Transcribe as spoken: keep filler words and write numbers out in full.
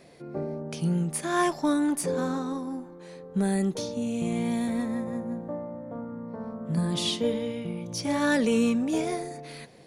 停在荒草满天，那是家里面